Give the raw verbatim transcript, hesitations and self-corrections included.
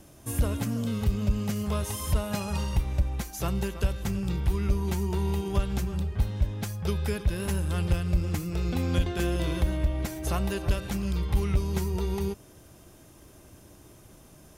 Satwasa සඳටත් පුළුවන් දුකට හඬන්නට සඳටත් පුළුවන්